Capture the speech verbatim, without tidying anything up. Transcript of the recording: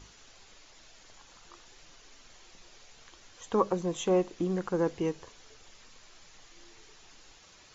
что означает имя карапет?